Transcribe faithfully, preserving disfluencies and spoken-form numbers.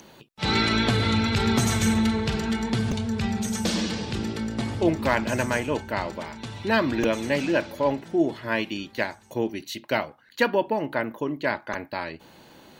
องค์การอนามัยโลกกล่าวว่าน้ำเหลืองในเลือดของผู้หายดีจากโควิด สิบเก้า จะบ่ป้องกันคนจากการตาย